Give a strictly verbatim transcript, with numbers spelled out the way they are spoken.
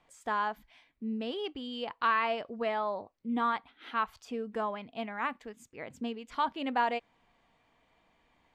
stuff, maybe I will not have to go and interact with spirits. Maybe talking about it